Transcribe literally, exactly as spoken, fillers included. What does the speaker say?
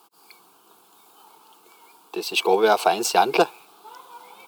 Das ist gar wie ein feines Jandl.